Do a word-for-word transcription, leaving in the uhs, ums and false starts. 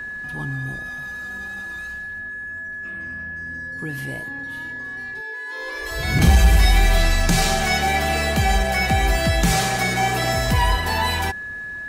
One more. Revenge.